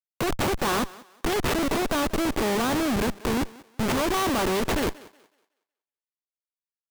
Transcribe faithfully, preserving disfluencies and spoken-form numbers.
તે છતાં તે શુદ્ધતાથી જોવાની વૃત્તિ જોવા મળે છે.